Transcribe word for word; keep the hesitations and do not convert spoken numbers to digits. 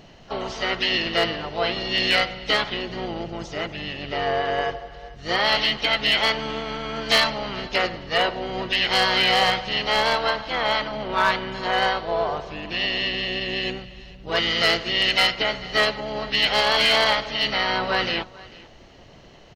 سبيل الغي يتخذوه سبيلا ذلك بأنهم كذبوا بآياتنا وكانوا عنها غافلين والذين كذبوا بآياتنا ولقاء